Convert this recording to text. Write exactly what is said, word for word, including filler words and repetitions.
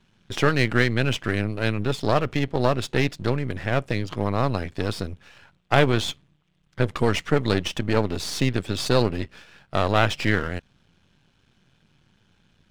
It's certainly a great ministry, and, and just a lot of people, a lot of states don't even have things going on like this. And I was, of course, privileged to be able to see the facility uh, last year.